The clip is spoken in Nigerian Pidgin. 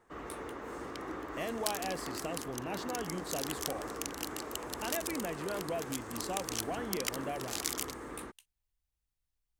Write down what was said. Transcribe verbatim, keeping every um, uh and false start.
N Y S C stands for National Youth Service Corps, and every Nigerian graduate deserves one year under R A M.